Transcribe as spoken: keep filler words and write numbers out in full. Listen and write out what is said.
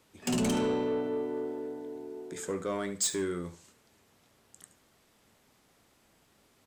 before going to